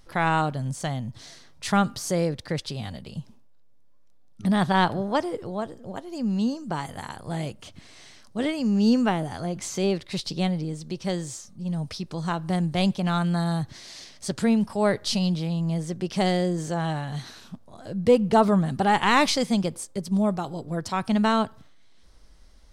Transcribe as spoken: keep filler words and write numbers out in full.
crowd and saying Trump saved Christianity. And I thought, well, what did what what did he mean by that? Like, what did he mean by that? Like, saved Christianity? Is because, you know, people have been banking on the Supreme Court changing? Is it because uh, big government? But I, I actually think it's it's more about what we're talking about.